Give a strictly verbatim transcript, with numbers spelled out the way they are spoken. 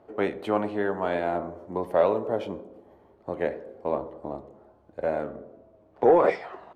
Wait, do you want to hear my um, Will Ferrell impression? Okay, hold on, hold on. Um, boy,